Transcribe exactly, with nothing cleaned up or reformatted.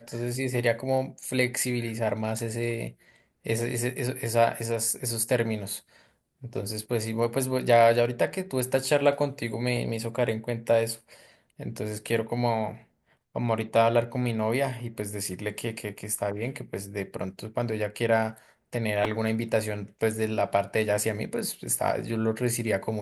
Entonces sí, sería como flexibilizar más ese, ese, ese- eso- esa- esas- esos términos. Entonces, pues sí, voy- pues voy- ya, ya ahorita que tuve esta charla contigo me, me hizo caer en cuenta eso. Entonces quiero como, como ahorita hablar con mi novia y pues decirle que, que, que está bien, que pues de pronto cuando ella quiera tener alguna invitación pues de la parte de ella hacia mí, pues está, yo lo recibiría